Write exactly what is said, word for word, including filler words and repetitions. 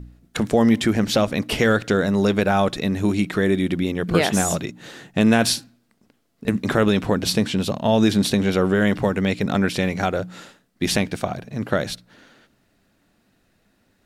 conform you to himself in character and live it out in who he created you to be in your personality. Yes. And that's an incredibly important distinctions. All these distinctions are very important to make in understanding how to be sanctified in Christ.